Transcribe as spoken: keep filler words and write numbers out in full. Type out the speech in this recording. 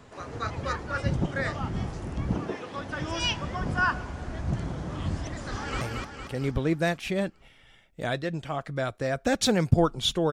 Kuba, Kuba, Kuba, zejdź w górę! Do końca już, do końca! Can you believe that shit? Yeah, I didn't talk about that. That's an important story.